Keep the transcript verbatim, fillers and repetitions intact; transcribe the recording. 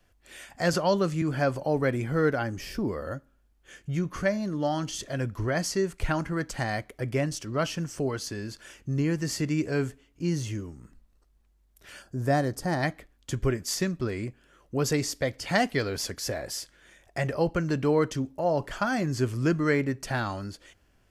As all of you have already heard, I'm sure, Ukraine launched an aggressive counterattack against Russian forces near the city of Izium. That attack, to put it simply, was a spectacular success and opened the door to all kinds of liberated towns,